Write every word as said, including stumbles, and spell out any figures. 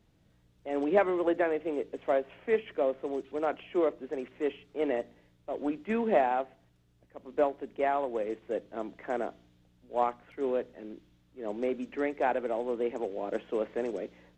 And we haven't really done anything as far as fish go, so we're not sure if there's any fish in it. But we do have a couple of belted galloways that um, kind of walk through it and, you know, maybe drink out of it, although they have a water source anyway.